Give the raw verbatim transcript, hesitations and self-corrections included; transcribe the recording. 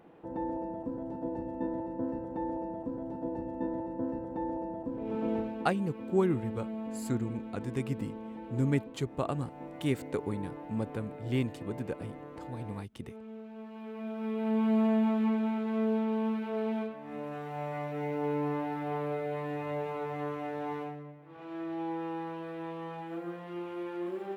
ꯑꯩꯅ ꯀꯣꯏꯔꯨꯔꯤꯕ ꯁꯨꯔꯨꯡ ꯑꯗꯨꯗꯒꯤꯗꯤ ꯅꯨꯃꯤꯠ ꯆꯨꯞꯄ ꯑꯃ ꯀꯦꯐꯇ ꯑꯣꯏꯅ ꯃꯇꯝ ꯂꯦꯟꯈꯤꯕꯗꯨꯗ ꯑꯩ ꯊꯋꯥꯏ ꯅꯨꯡꯉꯥꯏꯈꯤꯗꯦ꯫